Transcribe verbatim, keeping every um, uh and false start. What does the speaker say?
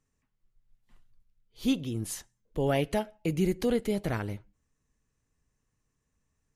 Higgins, poeta e direttore teatrale.